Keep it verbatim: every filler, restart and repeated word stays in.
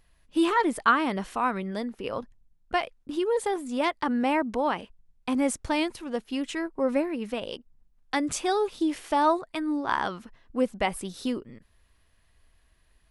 He had his eye on a farm in Linfield, but he was as yet a mere boy, and his plans for the future were very vague, until he fell in love with Bessie Houghton.